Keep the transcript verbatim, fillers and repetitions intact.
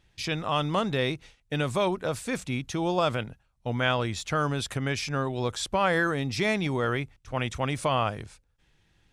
on Monday in a vote of fifty to eleven. O'Malley's term as commissioner will expire in January twenty twenty-five.